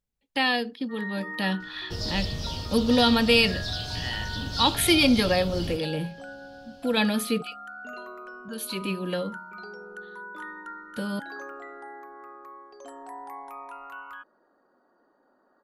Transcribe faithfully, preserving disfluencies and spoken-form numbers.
একটা কি বলবো, একটা আহ, ওগুলো আমাদের অক্সিজেন যোগায় বলতে গেলে, পুরানো স্মৃতি, স্মৃতিগুলো। তো